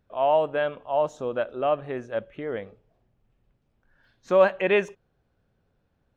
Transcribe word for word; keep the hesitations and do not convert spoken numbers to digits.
all them also that love his appearing. So it is